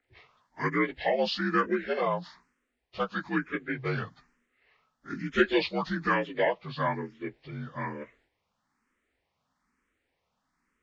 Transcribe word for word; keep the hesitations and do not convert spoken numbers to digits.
under the policy that we have, technically could be banned. If you take those fourteen thousand doctors out of the, the uh,